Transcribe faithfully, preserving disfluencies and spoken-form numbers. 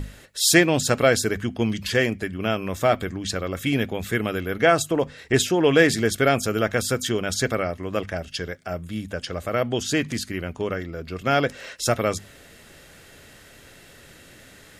Se non saprà essere più convincente di un anno fa, per lui sarà la fine, conferma dell'ergastolo e solo l'esile speranza della Cassazione a separarlo dal carcere a vita. Ce la farà Bossetti, scrive ancora il giornale, saprà